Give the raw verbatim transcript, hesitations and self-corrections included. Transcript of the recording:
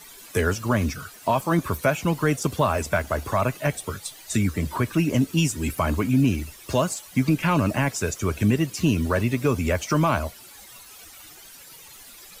There's Grainger, offering professional-grade supplies backed by product experts so you can quickly and easily find what you need. Plus, you can count on access to a committed team ready to go the extra mile